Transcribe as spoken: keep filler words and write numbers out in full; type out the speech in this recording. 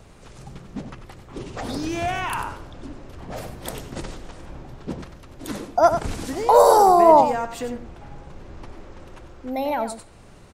Yeah! Uh, Do they have oh. a veggie option? Nails.